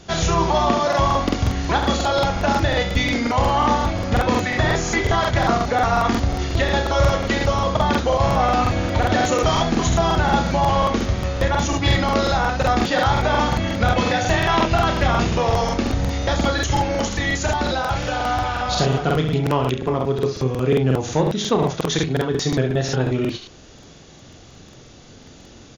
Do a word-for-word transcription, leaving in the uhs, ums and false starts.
Σου μπορώ να πω σαλάτα με κοινό, να πω στη μέση τα καυγά και το ροκί το μπαλμπόα, να πιάσω τόπους στον ατμό και να σου πλύνω όλα τα πιάτα, να πω για σένα θα καθώ κι ας βάζεις χούμους στη σαλάτα. Σαλάτα με κοινό λοιπόν από το Θοδωρή Νεοφώτιστο. Με αυτό ξεκινάμε τις σημερινές ραδιολογικές.